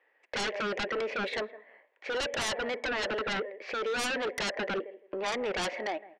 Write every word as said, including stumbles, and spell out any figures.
Scan ചെയ്തതിനു ശേഷം ചില പ്രാതിനിധ്യ മോഡലുകൾ ശരിയായി നിൽക്കാത്തതിൽ ഞാൻ നിരാശനായി.